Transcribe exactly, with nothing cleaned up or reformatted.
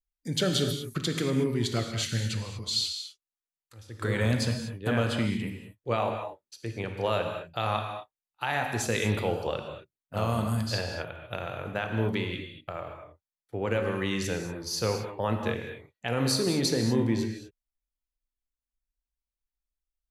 In terms of particular movies, Doctor Strangelove was... That's a great answer. Yeah. How about you, Eugene? Well, speaking of blood, uh, I have to say In Cold Blood. Oh, nice. Uh, uh, that movie, uh, for whatever reason, was so haunting. And I'm assuming you say movies